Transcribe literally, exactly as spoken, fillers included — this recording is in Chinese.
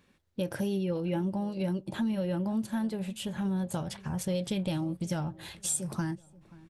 也可以有员工员，他们有员工餐，就是吃他们的早茶，所以这点我比较喜欢。